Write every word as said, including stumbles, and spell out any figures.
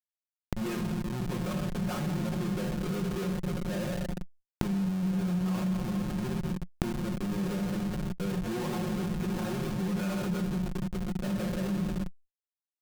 Wir müssen uns auch bedanken dafür, dass wir das Feld in Art und so alles geteilt wurde, dass es